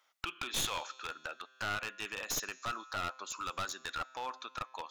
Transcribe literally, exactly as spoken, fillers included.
Tutto il software da adottare deve essere valutato sulla base del rapporto tra costo